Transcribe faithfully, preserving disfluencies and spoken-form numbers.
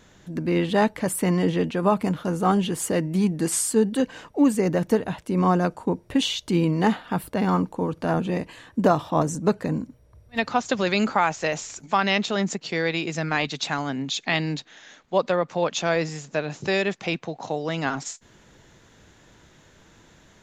دبیجه کسین جواکن خزان جسدی د سد او زیدتر احتمالا کو پشتی نه هفتهان کورتاج دا خواز بکن. In a cost of living crisis, financial insecurity is a major challenge, and what the report shows is that a third of people calling us